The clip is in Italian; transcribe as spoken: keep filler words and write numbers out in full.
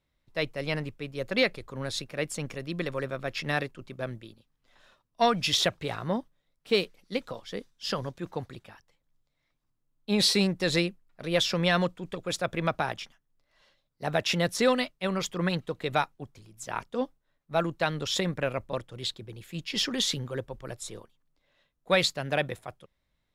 italiana di pediatria che con una sicurezza incredibile voleva vaccinare tutti i bambini. Oggi sappiamo che le cose sono più complicate. In sintesi, riassumiamo tutta questa prima pagina. La vaccinazione è uno strumento che va utilizzato, valutando sempre il rapporto rischi e benefici sulle singole popolazioni. Questo andrebbe fatto